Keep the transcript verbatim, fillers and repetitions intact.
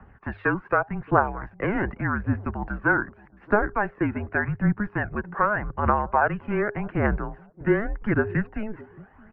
to show-stopping flowers and irresistible desserts. Start by saving thirty-three percent with Prime on all body care and candles. Then get a fifteen